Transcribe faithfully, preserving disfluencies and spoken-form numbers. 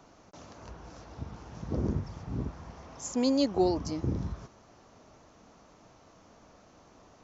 смени голди